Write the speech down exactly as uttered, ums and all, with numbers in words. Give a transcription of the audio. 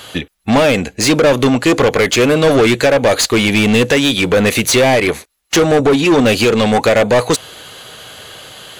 Майнд зібрав думки про причини нової Карабахської війни та її бенефіціарів. Чому бої у нагірному Карабаху